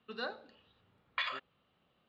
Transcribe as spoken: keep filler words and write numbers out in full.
to the